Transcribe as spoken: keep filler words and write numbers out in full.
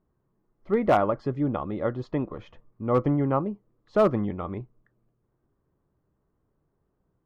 Three dialects of Unami are distinguished: Northern Unami, Southern Unami,